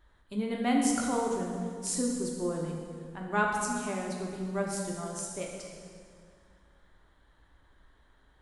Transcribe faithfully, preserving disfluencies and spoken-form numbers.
In an immense cauldron, soup was boiling, and rabbits and hares were being roasted on a spit.